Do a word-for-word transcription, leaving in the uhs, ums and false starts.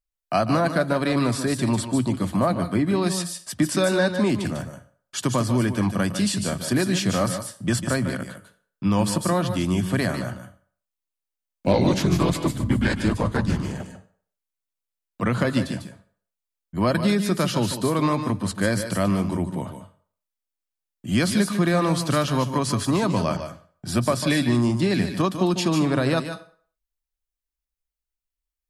Однако одновременно с этим у спутников мага появилась специальная отметина, что позволит им пройти сюда в следующий раз без проверок, но в сопровождении Фариана. Получен доступ в библиотеку Академии. Проходите. Гвардеец отошел в сторону, пропуская странную группу. Если к Фариану у стражи вопросов не было, за последние недели тот получил невероятно...